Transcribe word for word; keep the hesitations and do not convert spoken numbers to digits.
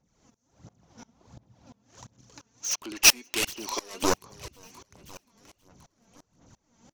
включи песню холодок